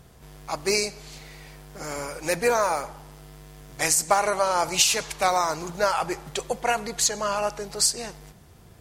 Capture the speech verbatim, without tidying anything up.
aby nebyla bezbarvá, vyšeptalá, nudná, aby doopravdy přemáhala tento svět.